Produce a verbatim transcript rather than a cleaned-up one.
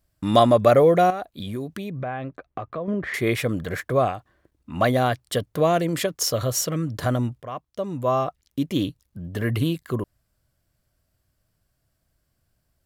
मम Baroda U P bank account शेषं दृष्ट्वा मया चत्वारिंशत्सहस्रं धनं प्राप्तं वा इति दृढीकुरु।